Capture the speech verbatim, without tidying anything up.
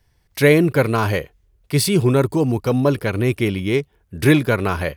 Train کرنا ہے، کسی ہنر کو مکمل کرنے کے لیے ڈرل کرنا ہے۔